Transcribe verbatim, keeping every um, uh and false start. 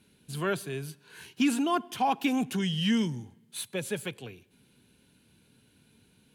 verses, he's not talking to you specifically.